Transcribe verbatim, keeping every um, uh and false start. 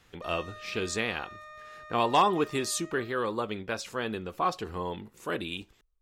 of Shazam. Now, along with his superhero-loving best friend in the foster home, Freddy,